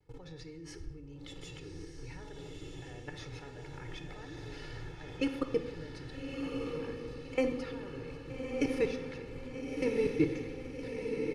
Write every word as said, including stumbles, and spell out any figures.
what it is we need to do. We have a uh, National Climate Action Plan. If we implement it entirely, efficiently, immediately,